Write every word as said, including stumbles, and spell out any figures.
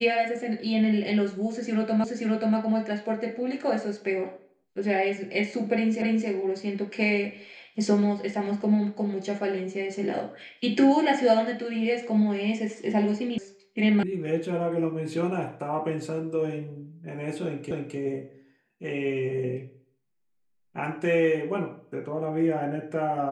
Y a veces en, y en, el, en los buses, si uno toma, si uno toma como el transporte público, eso es peor. O sea, es, es súper inse- inseguro. Siento que somos, estamos como con mucha falencia de ese lado. ¿Y tú, la ciudad donde tú vives, cómo es? ¿Es, es algo similar? ¿Tienen más? Sí, de hecho, ahora que lo menciona, estaba pensando en, en eso, en que, en que eh, antes, bueno, de toda la vida en esta